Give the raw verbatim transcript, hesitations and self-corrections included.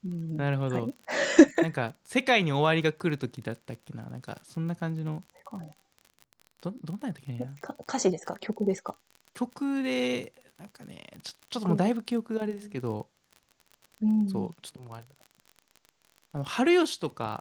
うん、なるほど。はい。なんか世界に終わりが来る時だったっけな、なんかそんな感じのどどんなんやったっけな。歌詞ですか、曲ですか？曲でなんかね、ちょちょっともうだいぶ記憶があれですけど、うん、そうちょっともうあれだ。あの春吉とか